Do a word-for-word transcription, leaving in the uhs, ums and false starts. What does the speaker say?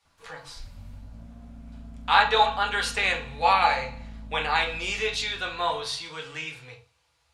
Friends, I don't understand why, when I needed you the most, you would leave me.